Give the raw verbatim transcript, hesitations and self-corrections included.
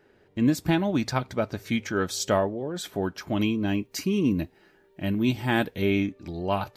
In this panel, we talked about the future of Star Wars for twenty nineteen, and we had a lot